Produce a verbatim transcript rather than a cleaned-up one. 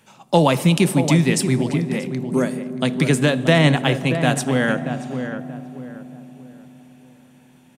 oh, I think if we do this, we will get big. Right. Like, because that, then I think that's where